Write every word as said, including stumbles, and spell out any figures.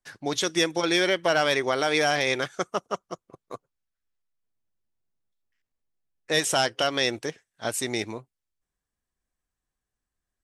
Mucho tiempo libre para averiguar la vida ajena. Exactamente, así mismo.